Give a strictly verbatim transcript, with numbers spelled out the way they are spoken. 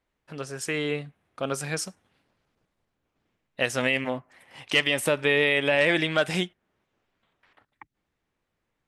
Entonces sí, ¿conoces eso? Eso mismo. ¿Qué piensas de la Evelyn Matei?